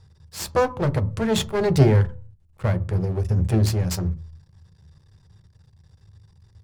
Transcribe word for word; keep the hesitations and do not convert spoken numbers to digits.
"Spoke like a British grenadier," cried Billy with enthusiasm.